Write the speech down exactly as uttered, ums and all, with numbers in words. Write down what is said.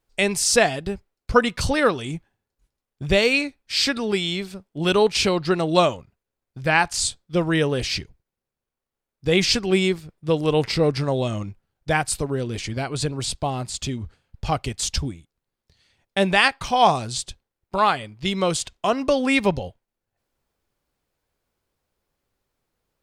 and said pretty clearly they should leave little children alone. That's the real issue. They should leave the little children alone. That's the real issue. That was in response to Puckett's tweet. And that caused, Brian, the most unbelievable